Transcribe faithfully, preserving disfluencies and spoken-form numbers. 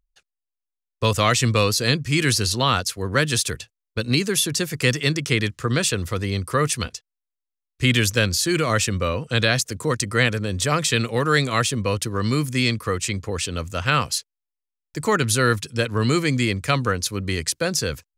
Both Archambault's and Peters's lots were registered, but neither certificate indicated permission for the encroachment. Peters then sued Archambault and asked the court to grant an injunction ordering Archambault to remove the encroaching portion of the house. The court observed that removing the encumbrance would be expensive,